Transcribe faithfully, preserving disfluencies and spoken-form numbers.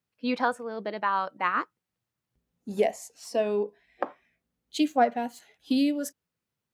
Can you tell us a little bit about that? Yes. So Chief Whitepath, he was